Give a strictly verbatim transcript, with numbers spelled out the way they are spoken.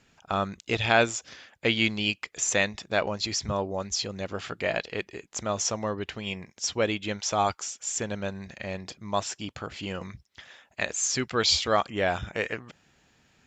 Um, it has a unique scent that once you smell once, you'll never forget. It, it smells somewhere between sweaty gym socks, cinnamon, and musky perfume. And it's super strong. Yeah, it, it-